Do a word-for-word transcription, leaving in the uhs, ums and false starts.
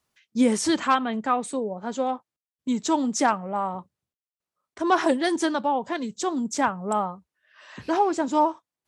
也是他们告诉我，他说你中奖了，他们很认真的帮我看你中奖了。然后我想说